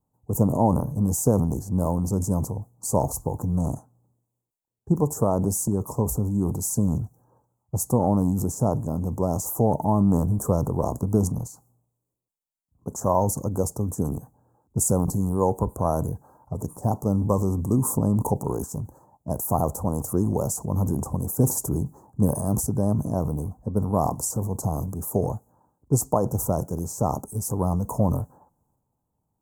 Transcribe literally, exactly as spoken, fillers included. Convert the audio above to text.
with an owner in his seventies known as a gentle, soft-spoken man. People tried to see a closer view of the scene. A store owner used a shotgun to blast four armed men who tried to rob the business. But Charles Augusto Junior, the seventeen-year-old proprietor of the Kaplan Brothers Blue Flame Corporation at five twenty-three West one hundred twenty-fifth Street near Amsterdam Avenue, had been robbed several times before, despite the fact that his shop is around the corner